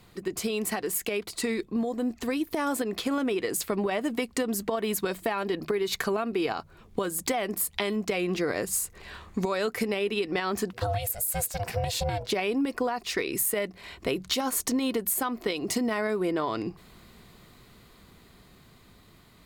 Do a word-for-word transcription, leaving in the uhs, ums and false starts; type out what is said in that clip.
The teens had escaped to more than three thousand kilometres from where the victims' bodies were found in British Columbia, was dense and dangerous. Royal Canadian Mounted Police Assistant Commissioner Jane McLatry said they just needed something to narrow in on.